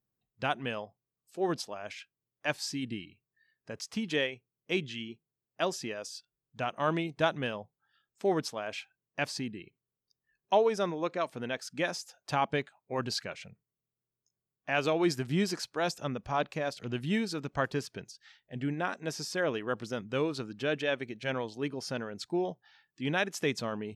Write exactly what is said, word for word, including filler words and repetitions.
dot mil forward slash FCD. That's tjaglcs dot army dot mil forward slash FCD. Always on the lookout for the next guest, topic, or discussion. As always, the views expressed on the podcast are the views of the participants and do not necessarily represent those of the Judge Advocate General's Legal Center and School, the United States Army,